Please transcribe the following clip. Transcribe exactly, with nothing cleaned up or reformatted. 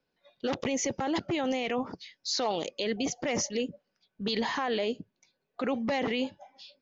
Los principales pioneros son Elvis Presley, Bill Haley, Chuck Berry